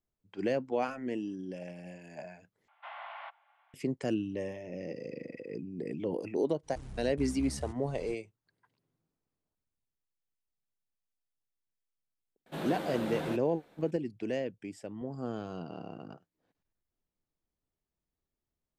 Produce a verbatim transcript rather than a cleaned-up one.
دولاب واعمل آه، عارف انت ال- ال- ال- الاوضه بتاعت الملابس دي بيسموها ايه؟ لا، ال- اللي هو بدل الدولاب بيسموها.